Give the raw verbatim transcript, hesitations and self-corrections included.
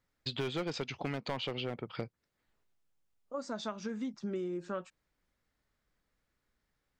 deux heures et ça dure combien de temps à charger à peu près? Oh, ça charge vite, mais enfin, tu